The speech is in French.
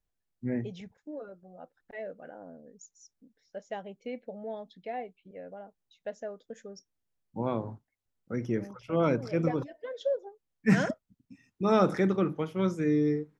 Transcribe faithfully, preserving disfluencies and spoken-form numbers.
Ouais. Et du coup, euh, bon, après, euh, voilà, euh, c- ça s'est arrêté pour moi en tout cas. Et puis euh, voilà, je suis passée à autre chose. Waouh. Ok, Donc, euh, franchement, euh, non, il y a, très il y a- drôle. il y a plein de choses, hein. Hein. Non, très drôle. Franchement, c'est.